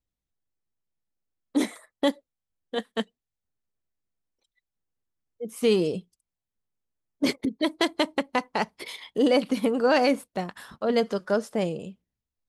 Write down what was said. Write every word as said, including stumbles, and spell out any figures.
Sí. Le tengo esta. ¿O le toca a usted?